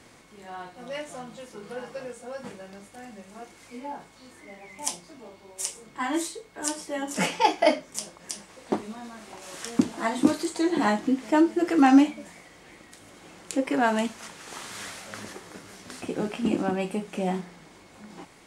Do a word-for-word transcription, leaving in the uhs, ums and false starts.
Adesso c'è tutto, perché stamattina non stai nel Anders, Anders musst du stillhalten. Komm, look at Mummy. Look at Mummy. Keep looking at Mummy, good girl.